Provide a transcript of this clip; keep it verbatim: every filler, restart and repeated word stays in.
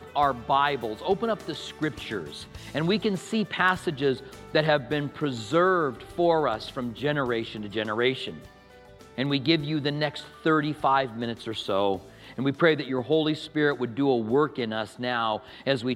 our Bibles, open up the Scriptures, and we can see passages that have been preserved for us from generation to generation. And we give you the next thirty-five minutes or so, and we pray that your Holy Spirit would do a work in us now as we